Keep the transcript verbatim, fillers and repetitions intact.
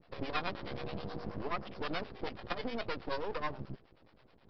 Now, watch the next exciting episode of